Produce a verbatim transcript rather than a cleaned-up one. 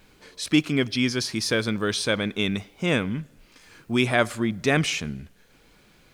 Speaking of Jesus, he says in verse seven, in him we have redemption